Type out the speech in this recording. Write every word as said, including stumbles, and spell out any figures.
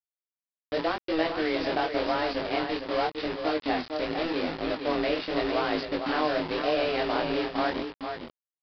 The documentary is about the rise of anti-corruption protests in India and the formation and rise to power of the A A M Aadmi Party.